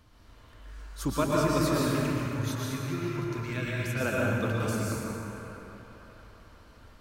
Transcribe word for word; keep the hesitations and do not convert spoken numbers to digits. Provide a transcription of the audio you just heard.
Su participación en dichos concursos le dio la oportunidad de ingresar al mundo artístico.